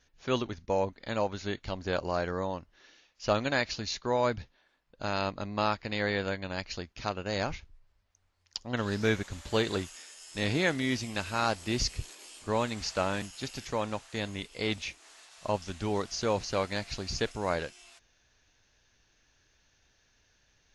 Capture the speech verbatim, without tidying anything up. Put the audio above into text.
filled it with bog, and obviously it comes out later on. So I'm going to actually scribe um, and mark an area that I'm going to actually cut it out. I'm going to remove it completely. Now here I'm using the hard disc grinding stone just to try and knock down the edge of the door itself so I can actually separate it.